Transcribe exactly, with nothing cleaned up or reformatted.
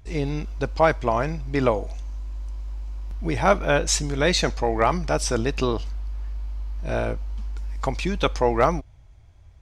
in the pipeline below. We have a simulation program. That's a little uh, computer program